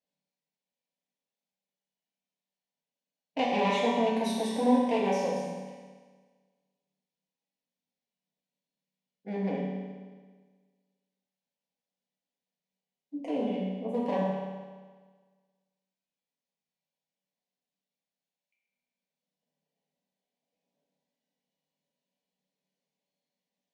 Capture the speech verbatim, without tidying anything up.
É, eu acho que eu também que os costumam ter essas. Uhum, entendi. Eu vou pôr.